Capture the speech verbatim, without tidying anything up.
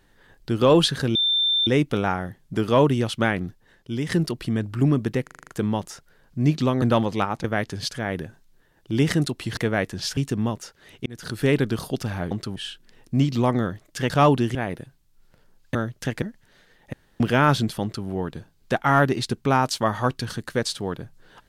De rozige lepelaar, de rode jasmijn, liggend op je met bloemen bedekte mat, niet langer dan wat later wij ten strijde. Liggend op je gewijte strieten mat, in het gevederde grottenhuis, niet langer trek gouden rijden. Er trekker, om razend van te worden. De aarde is de plaats waar harten gekwetst worden.